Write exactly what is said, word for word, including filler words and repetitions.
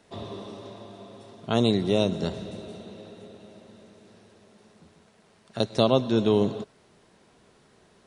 عن الجادة. التردد